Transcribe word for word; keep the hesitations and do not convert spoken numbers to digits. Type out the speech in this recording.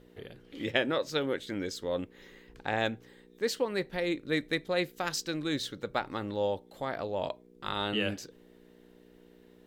Yeah, yeah, not so much in this one. Um, this one they pay they, they play fast and loose with the Batman lore quite a lot, and yeah.